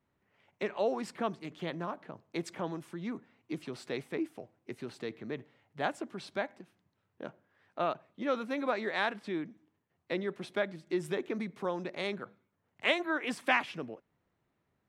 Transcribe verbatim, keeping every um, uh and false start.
It always comes. It can't not come. It's coming for you if you'll stay faithful, if you'll stay committed. That's a perspective. Yeah. Uh, you know, the thing about your attitude and your perspectives is they can be prone to anger. Anger is fashionable.